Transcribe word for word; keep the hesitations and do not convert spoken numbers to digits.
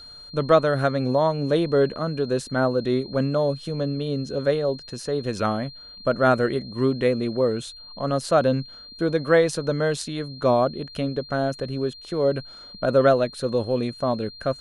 the brother having long laboured under this malady, when no human means availed to save his eye, but rather it grew daily worse, on a sudden, through the grace of the mercy of God, it came to pass that he was cured by the relics of the Holy Father Cuthbert.